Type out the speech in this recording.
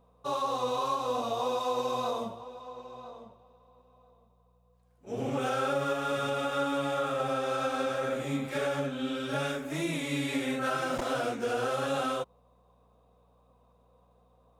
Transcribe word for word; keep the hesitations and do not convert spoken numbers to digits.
أولئك الذين هداهم